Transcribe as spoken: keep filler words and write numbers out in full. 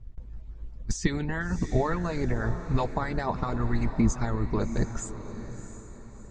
Sooner or later, they'll find out how to read these hieroglyphics.